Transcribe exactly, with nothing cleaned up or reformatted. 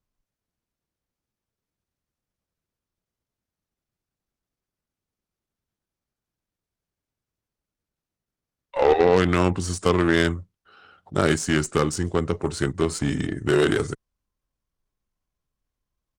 Ay, no, pues está re bien. Ahí sí está al cincuenta por ciento, sí deberías de.